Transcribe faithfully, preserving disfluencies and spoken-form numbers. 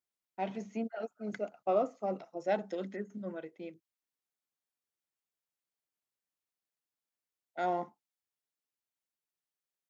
حرف السين ده أصلًا س خلاص خ خسرت قُلت اسمه مرتين. آه.